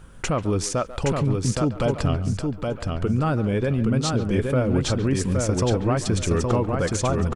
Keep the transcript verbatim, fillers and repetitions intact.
Travellers sat talking until bedtime, until bedtime, but neither made any mention of the affair which had recently set all writers to agog with excitement.